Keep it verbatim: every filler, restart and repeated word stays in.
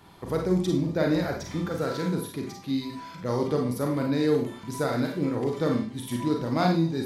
fataucin mutane a cikin kasashen da suke ciki. Rahoton musamman na yau bisa naɗin rahoton Studio tamani da